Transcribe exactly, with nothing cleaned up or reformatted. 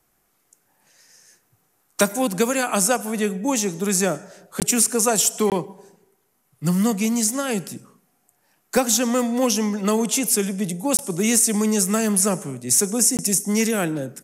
Так вот, говоря о заповедях Божьих, друзья, хочу сказать, что но многие не знают их. Как же мы можем научиться любить Господа, если мы не знаем заповедей? Согласитесь, нереально это.